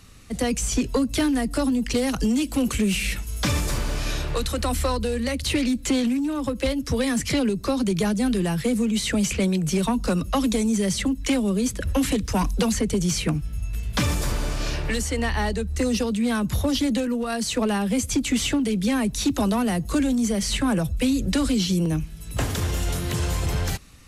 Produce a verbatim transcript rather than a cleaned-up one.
Attaque si aucun accord nucléaire n'est conclu. Autre temps fort de l'actualité, l'Union européenne pourrait inscrire le corps des gardiens de la révolution islamique d'Iran comme organisation terroriste. On fait le point dans cette édition. Le Sénat a adopté aujourd'hui un projet de loi sur la restitution des biens acquis pendant la colonisation à leur pays d'origine.